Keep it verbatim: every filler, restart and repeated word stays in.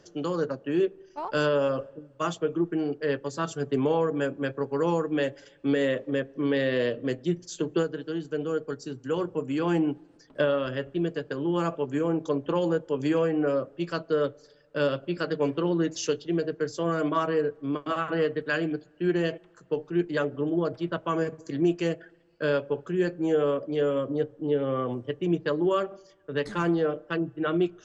ndodhet aty, uh, bashkë me grupin e posaçëm hetimor, me, me prokuror, me, me, me, me, me gjithë strukturat drejtorisë vendore të policisë Vlorë, po vijojnë uh, hetimet e thelluara, po vijojnë kontrollet, po vijojnë uh, pikat uh, pikat e kontrollit, shoqërimet e personave, marrje marrje deklarimet të tyre, po kry, janë grumuar gjitha pamjet filmike, po kryet një një një një hetim i thelluar dhe ka një ka një dinamik